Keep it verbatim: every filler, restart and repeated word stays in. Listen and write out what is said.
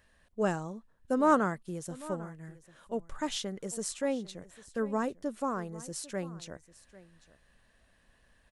Well, the monarchy is a foreigner, oppression is a stranger, the right divine is a stranger.